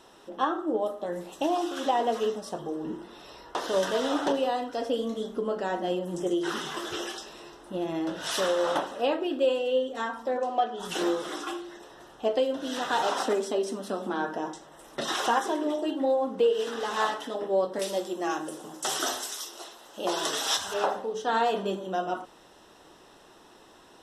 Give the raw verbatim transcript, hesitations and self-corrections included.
ang water and ilalagay mo sa bowl. So, ganyan po yan kasi hindi gumagana yung drain. Yan. So, every day after mo maligo, ito yung pinaka-exercise mo sa umaga. Sasalukin mo din lahat ng water na ginamit mo. Yan. Ganyan po siya and then imamap